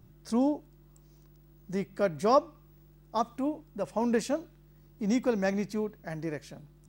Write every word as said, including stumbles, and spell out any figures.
through the cut job up to the foundation in equal magnitude and direction.